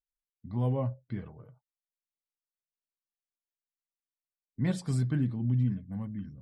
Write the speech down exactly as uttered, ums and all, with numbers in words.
Глава первая. Мерзко запиликал будильник на мобильном.